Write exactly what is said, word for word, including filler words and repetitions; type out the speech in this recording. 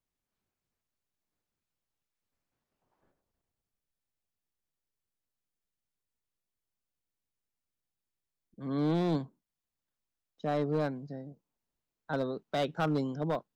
อืมใช่เพื่อนใช่อ่ะแต่แปลกท่อนหนึ่งเขาบอก